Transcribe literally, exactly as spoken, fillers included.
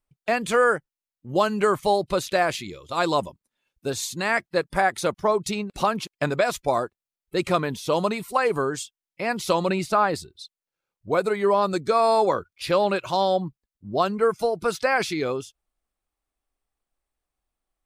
Enter Wonderful Pistachios. I love them. The snack that packs a protein punch, and the best part, they come in so many flavors and so many sizes. Whether you're on the go or chilling at home, Wonderful Pistachios